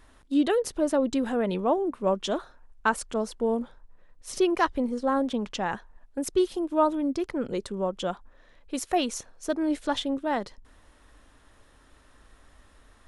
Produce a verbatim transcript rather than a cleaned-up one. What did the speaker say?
"You don't suppose I would do her any wrong, Roger?" asked Osborne, sitting up in his lounging chair and speaking rather indignantly to Roger, his face suddenly flushing red.